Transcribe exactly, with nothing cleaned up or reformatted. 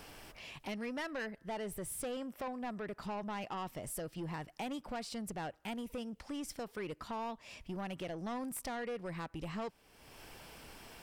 And remember, that is the same phone number to call my office. So if you have any questions about anything, please feel free to call. If you want to get a loan started, we're happy to help.